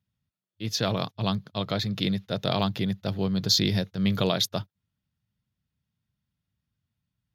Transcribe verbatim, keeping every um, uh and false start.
itse alan, alkaisin kiinnittää tai alan kiinnittää huomiota siihen, että minkälaista